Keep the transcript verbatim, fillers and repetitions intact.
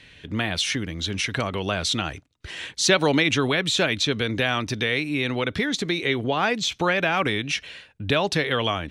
Mass shootings in Chicago last night. Several major websites have been down today in what appears to be a widespread outage. Delta Airlines